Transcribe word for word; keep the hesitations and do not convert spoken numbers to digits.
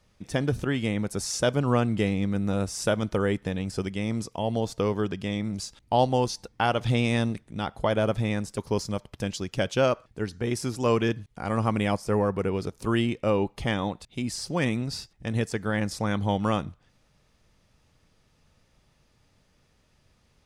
ten to three game. It's a seven-run game in the seventh or eighth inning, so the game's almost over. The game's almost out of hand, not quite out of hand, still close enough to potentially catch up. There's bases loaded. I don't know how many outs there were, but it was a three oh count. He swings and hits a grand slam home run.